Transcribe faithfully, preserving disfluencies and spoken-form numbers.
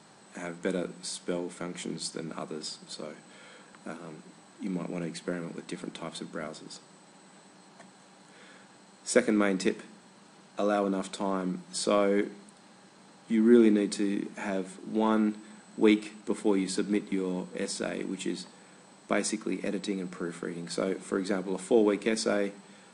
have better spell functions than others, so um, you might want to experiment with different types of browsers. Second main tip, allow enough time. So you really need to have one week before you submit your essay, which is basically editing and proofreading. So for example, a four week essay,